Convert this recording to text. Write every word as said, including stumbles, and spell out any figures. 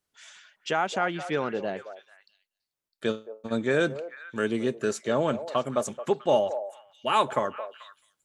Josh, how are you feeling today? Feeling good. Ready to get this going. Talking about some football. Wild card.